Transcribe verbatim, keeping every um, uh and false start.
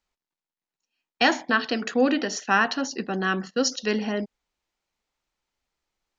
Erst nach dem Tode des Vaters übernahm Fürst Wilhelm